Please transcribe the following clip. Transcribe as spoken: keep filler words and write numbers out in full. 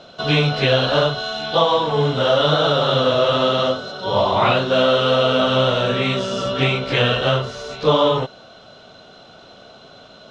بك أفطرنا وعلى رزقك أفطرنا.